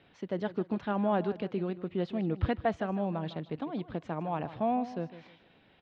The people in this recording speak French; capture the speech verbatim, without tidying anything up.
C'est-à-dire que contrairement à d'autres catégories de population, ils ne prêtent pas serment au maréchal Pétain, ils prêtent serment à la France.